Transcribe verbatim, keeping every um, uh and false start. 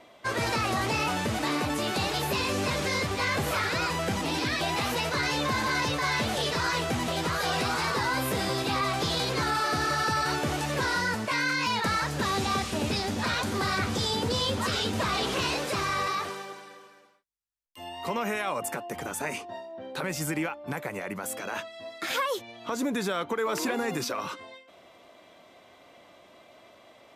この部屋を使ってください。試し刷りは中にありますから。はい。初めてじゃこれは知らないでしょう。